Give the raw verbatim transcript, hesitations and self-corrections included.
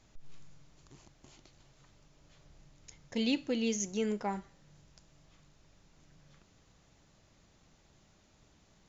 клипы лезгинка